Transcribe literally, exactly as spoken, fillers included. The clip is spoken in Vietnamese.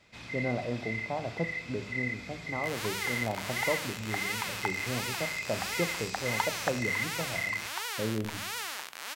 Cho nên là em cũng khá là thích được nghe người khác nói về việc em làm không tốt được gì, em cải thiện theo một cái cách cần chất, theo một cách xây dựng nhất có thể. Tại vì